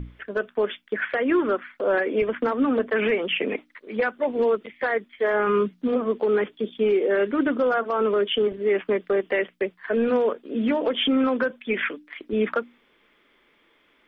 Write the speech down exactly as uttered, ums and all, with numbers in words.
творческих союзов, и в основном это женщины. Я пробовала писать музыку на стихи Люды Головановой, очень известной поэтессы, но ее очень много пишут. И в